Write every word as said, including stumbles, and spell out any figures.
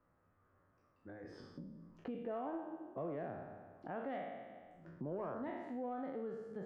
Nice. Keep going? Oh, yeah. Okay. More. The next one, it was the